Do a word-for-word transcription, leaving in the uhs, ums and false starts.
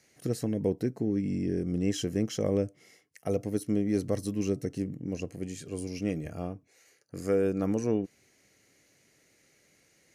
które są na Bałtyku i mniejsze, większe, ale, ale powiedzmy jest bardzo duże takie, można powiedzieć, rozróżnienie. A w, na Morzu